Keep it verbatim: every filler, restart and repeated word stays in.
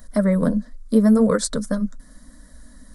Everyone, even the worst of them.